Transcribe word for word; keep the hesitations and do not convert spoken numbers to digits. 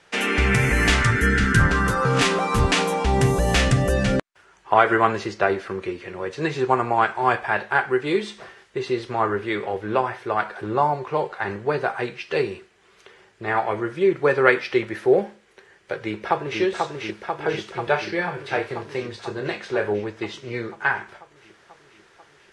Hi everyone, this is Dave from Geekanoids, and this is one of my iPad app reviews. This is my review of Lifelike Alarm Clock and Weather H D. Now, I reviewed Weather H D before, but the publishers, the publisher, Post Industria, have taken things to the next level with this new app.